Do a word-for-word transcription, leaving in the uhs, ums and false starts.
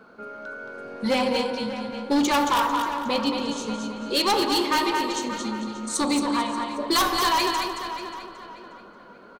रहने, पूजा पाठ, मेडिटेशन एवं रिहैबिलिटेशन की सुविधाएं उपलब्ध कराई